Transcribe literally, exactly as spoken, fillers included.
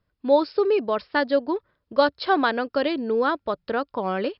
ମୌସୁମୀ ବର୍ଷା ଯୋଗୁଁ ଗଛମାନଙ୍କରେ ନୂଆ ପତ୍ର କଅଁଳେ